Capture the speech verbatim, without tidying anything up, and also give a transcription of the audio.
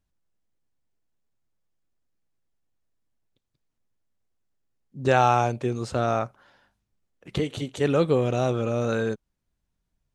Ya entiendo, o sea, qué, qué, qué loco, ¿verdad? ¿Verdad?